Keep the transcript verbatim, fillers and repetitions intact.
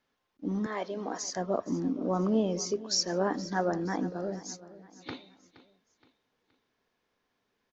umwarimu asaba uwamwezi gusaba ntabana imbabazi